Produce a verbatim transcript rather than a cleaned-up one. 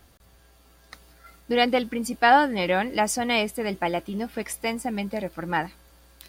Durante el principado de Nerón, la zona este del Palatino fue extensamente reformada.